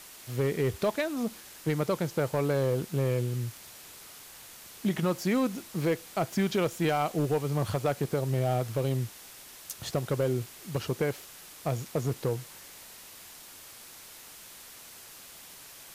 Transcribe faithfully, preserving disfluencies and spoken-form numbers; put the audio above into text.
וטוקנס, ועם הטוקנס אתה יכול ל- ל- לקנות ציוד, והציוד של עשייה הוא רוב הזמן חזק יותר מהדברים שאתה מקבל בשוטף, אז, אז זה טוב.